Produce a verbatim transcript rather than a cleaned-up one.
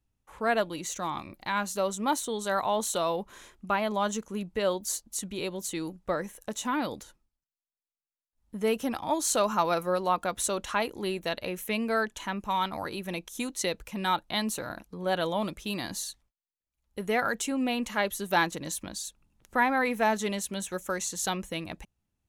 incredibly strong, as those muscles are also biologically built to be able to birth a child. They can also, however, lock up so tightly that a finger, tampon, or even a Q-tip cannot enter, let alone a penis. There are two main types of vaginismus. Primary vaginismus refers to something